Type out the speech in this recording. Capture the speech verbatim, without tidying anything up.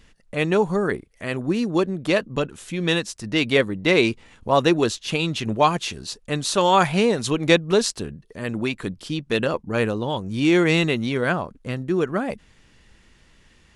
and no hurry, and we wouldn't get but a few minutes to dig every day while they was changing watches, and so our hands wouldn't get blistered, and we could keep it up right along, year in and year out, and do it right.